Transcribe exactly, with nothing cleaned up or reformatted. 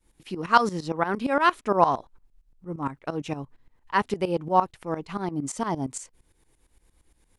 "A few houses around here after all," remarked Ojo, after they had walked for a time in silence.